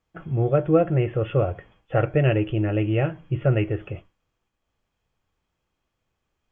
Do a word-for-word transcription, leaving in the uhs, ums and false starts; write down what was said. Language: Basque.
Mugatuak nahiz osoak, sarpenarekin alegia, izan daitezke.